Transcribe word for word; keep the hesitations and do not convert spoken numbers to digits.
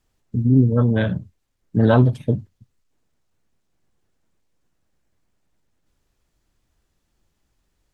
اديني يا عم من اللي عندك حب.